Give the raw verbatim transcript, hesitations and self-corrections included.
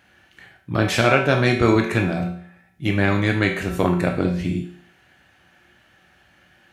Mae'n siarad am ei bywyd cynnar i mewn i'r meicroffon gafodd hi.